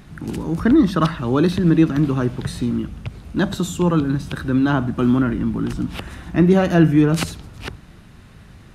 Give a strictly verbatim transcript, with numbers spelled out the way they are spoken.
وخلينا نشرحها. هو ليش المريض عنده هايبوكسيميا؟ نفس الصورة اللي استخدمناها بالبلمونري امبوليزم. عندي هاي الفيولس